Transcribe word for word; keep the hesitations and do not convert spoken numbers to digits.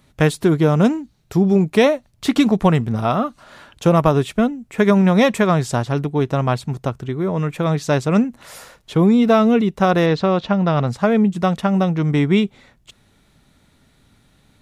베스트 의견은 두 분께 치킨 쿠폰입니다. 전화 받으시면 최경령의 최강시사 잘 듣고 있다는 말씀 부탁드리고요. 오늘 최강시사에서는 정의당을 이탈해서 창당하는 사회민주당 창당준비위